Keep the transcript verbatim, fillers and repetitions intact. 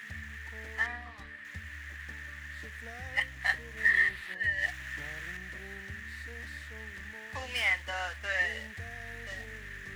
是负面的，对。